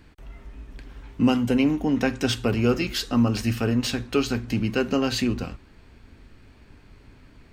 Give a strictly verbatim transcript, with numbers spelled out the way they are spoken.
Mantenim contactes periòdics amb els diferents sectors d'activitat de la ciutat.